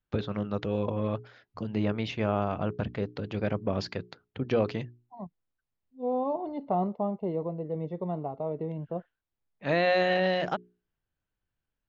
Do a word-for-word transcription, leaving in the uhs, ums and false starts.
Poi sono andato con degli amici a- al parchetto a giocare a basket. Tu giochi? Ah, oh, ogni tanto anche io con degli amici, com'è andata? Avete vinto? Eh,